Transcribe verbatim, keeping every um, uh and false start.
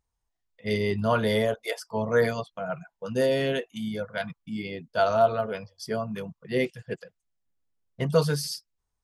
eh, no leer diez correos para responder y, organi- y tardar la organización de un proyecto, etcétera. Entonces,